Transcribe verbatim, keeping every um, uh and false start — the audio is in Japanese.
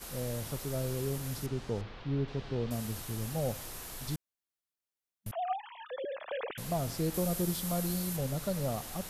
えー、殺害を容認するということなんですけれども、まあ、正当な取り締まりも中にはあっ